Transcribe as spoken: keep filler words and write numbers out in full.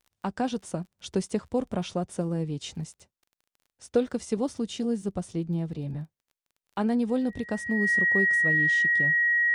Окажется, что с тех пор прошла целая вечность. Столько всего случилось за последнее время. Она невольно прикоснулась рукой к своей щеке.